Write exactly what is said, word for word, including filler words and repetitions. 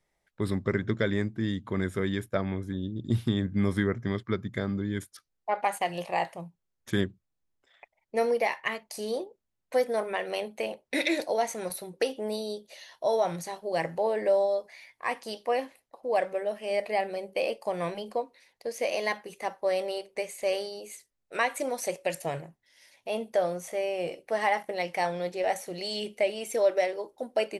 pues un perrito caliente y con eso ahí estamos y, y nos divertimos platicando y esto. para pasar el rato. Sí, No, mira, aquí pues normalmente o hacemos un picnic o vamos a jugar bolo. Aquí pues jugar bolo es realmente económico. Entonces en la pista pueden ir de seis, máximo seis personas. Entonces pues a la final cada uno lleva su lista y se vuelve algo competitivo